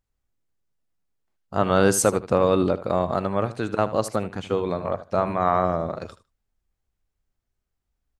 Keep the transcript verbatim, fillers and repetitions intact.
انا لسه كنت هقول لك، اه انا ما رحتش دهب اصلا كشغل، انا رحتها مع إخ-